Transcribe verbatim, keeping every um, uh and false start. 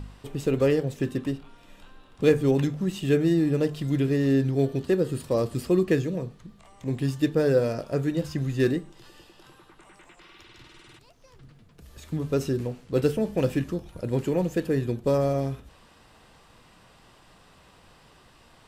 Spécial barrière, on se fait T P. Bref, alors du coup, si jamais il y en a qui voudraient nous rencontrer, bah ce sera, ce sera l'occasion. Donc n'hésitez pas à, à venir si vous y allez. Est-ce qu'on peut passer? Non. Bah de toute façon, on a fait le tour. Adventureland, en fait, ouais, ils n'ont pas...